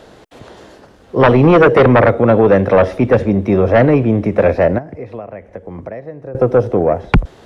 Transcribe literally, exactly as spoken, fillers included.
La línia de terme reconeguda entre les fites vint-i-dosena i vint-i-tresena és la recta compresa entre totes dues.